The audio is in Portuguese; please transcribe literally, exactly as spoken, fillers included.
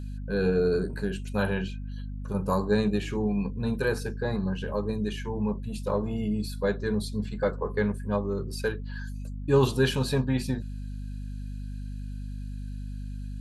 uh, que as personagens, portanto, alguém deixou, uma, não interessa quem, mas alguém deixou uma pista ali e isso vai ter um significado qualquer no final da, da série. Eles deixam sempre isso